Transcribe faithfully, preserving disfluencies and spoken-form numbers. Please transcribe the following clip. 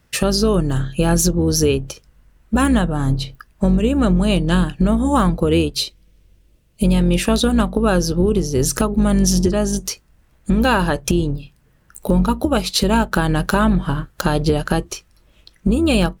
Shwa zoona yazibuuza eti, baana banje omuri imwe mwena nooho wankora eki? Enyamaishwa zoona kuba zibuurize zikaguma nizigira ziti ngaaha tinye. Konka kubahikira akaana kamuha kagira kati, ninye